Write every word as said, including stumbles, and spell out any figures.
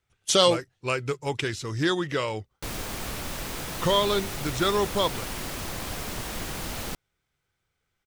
So, like, like the, okay, so here we go. Carlin, the general public.